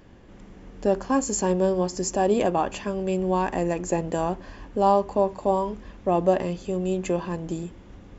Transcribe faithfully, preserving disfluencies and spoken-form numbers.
The class assignment was to study about Chan Meng Wah Alexander Lau Kuo Kwong Robert and Hilmi Johandi